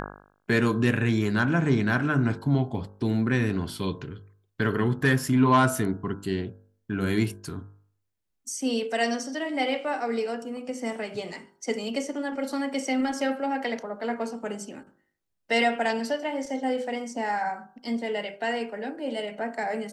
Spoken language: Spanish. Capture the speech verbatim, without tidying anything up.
pero de rellenarla, rellenarla no es como costumbre de nosotros. Pero creo que ustedes sí lo hacen porque lo he visto. Sí, para nosotros la arepa obligado tiene que ser rellena. O sea, tiene que ser una persona que sea demasiado floja que le coloque la cosa por encima. Pero para nosotras esa es la diferencia entre la arepa de Colombia y la arepa acá en